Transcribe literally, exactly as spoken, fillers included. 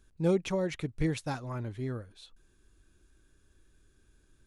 No charge could pierce that line of heroes.